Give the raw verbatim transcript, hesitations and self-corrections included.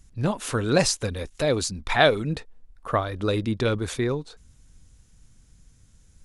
"Not for less than a thousand pound," cried Lady Durbeyfield.